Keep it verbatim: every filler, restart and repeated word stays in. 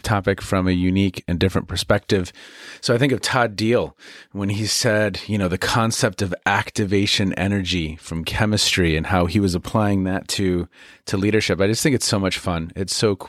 topic from a unique and different perspective. So I think of Todd Deal when he said, you know, the concept of activation energy from chemistry and how he was applying that to to leadership. I just think it's so much fun. It's so